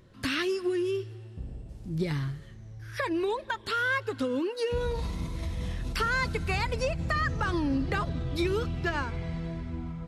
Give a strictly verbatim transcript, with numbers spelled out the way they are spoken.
Thái úy. Dạ. Khanh muốn ta tha cho thượng dương, tha cho kẻ đã giết ta bằng độc dược à?